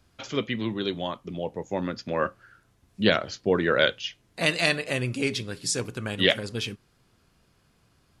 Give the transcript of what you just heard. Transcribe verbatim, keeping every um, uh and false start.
for the people who really want the more performance, more, yeah, sportier edge. And and and engaging, like you said, with the manual yeah. transmission.